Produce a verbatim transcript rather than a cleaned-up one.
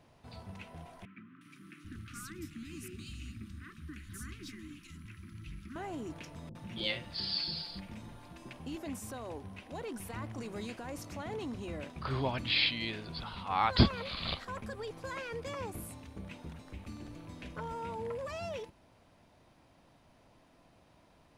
Right. Yes. Even so, what exactly were you guys planning here? God, she is hot. Mom, how could we plan this? Oh, wait!